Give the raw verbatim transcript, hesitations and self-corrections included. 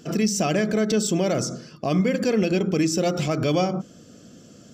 रात्री साडे अकराच्या सुमारास आंबेडकर नगर परिसरात हा गवा